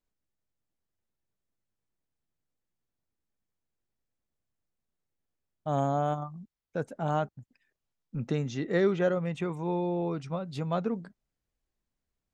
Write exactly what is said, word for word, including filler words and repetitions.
Ah, tá- ah, entendi. Eu geralmente eu vou de, ma- de madrugada.